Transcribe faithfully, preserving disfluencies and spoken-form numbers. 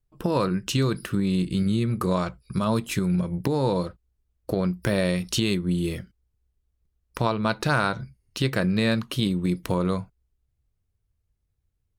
pol tye otwi inyim got ma ocung mabor kun pe tye i wiye. Pol matar tye ka nen ki i wi polo.